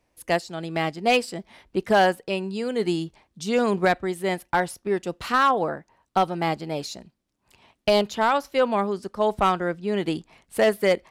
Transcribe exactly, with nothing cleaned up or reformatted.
discussion on imagination, because in Unity, June represents our spiritual power of imagination. And Charles Fillmore, who's the co-founder of Unity, says that